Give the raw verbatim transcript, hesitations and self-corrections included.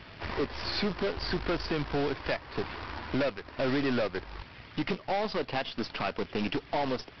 It's super, super simple, effective. Love it. I really love it. You can also attach this tripod thingy to almost